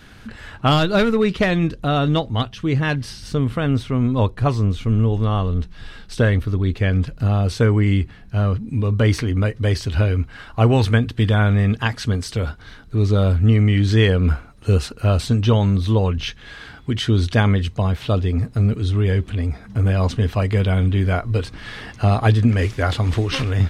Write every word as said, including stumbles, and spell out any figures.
Uh, over the weekend, uh, not much. We had some friends from, or cousins from Northern Ireland staying for the weekend, uh, so we uh, were basically ma- based at home. I was meant to be down in Axminster. There was a new museum, the uh, St John's Lodge, which was damaged by flooding, and it was reopening, and they asked me if I'd go down and do that, but uh, I didn't make that, unfortunately.